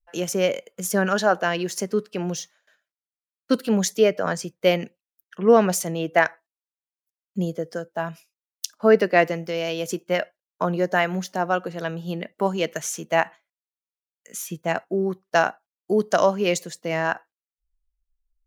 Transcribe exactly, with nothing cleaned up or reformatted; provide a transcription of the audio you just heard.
ja se, se on osaltaan just se tutkimus, tutkimustieto on sitten luomassa niitä, niitä tota, hoitokäytäntöjä ja sitten on jotain mustaa valkoisella, mihin pohjata sitä, sitä uutta, uutta ohjeistusta ja